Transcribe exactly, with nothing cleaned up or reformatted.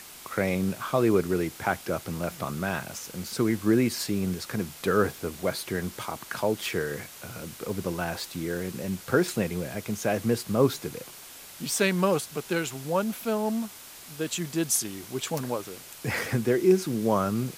Crane, Hollywood really packed up and left en masse. And so we've really seen this kind of dearth of Western pop culture uh, over the last year. And, and personally, anyway, I can say I've missed most of it. You say most, but there's one film that you did see. Which one was it? There is one.